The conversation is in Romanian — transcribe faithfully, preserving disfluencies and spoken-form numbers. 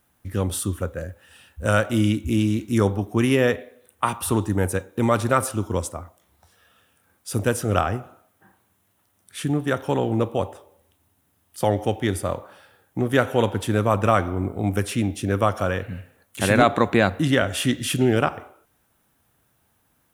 strigăm suflete. E, e, e o bucurie absolut imensă. Imaginați lucrul ăsta. Sunteți în rai și nu vii acolo un năpot sau un copil sau nu vii acolo pe cineva drag, un, un vecin, cineva care... Care era nu, apropiat. Yeah, și, și nu e în rai.